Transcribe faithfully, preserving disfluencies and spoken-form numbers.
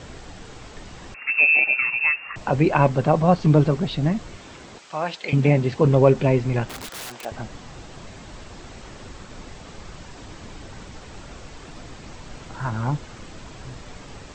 अभी आप बताओ, बहुत सिंपल सा क्वेश्चन है। फर्स्ट इंडियन जिसको नोबेल प्राइज मिला था। हाँ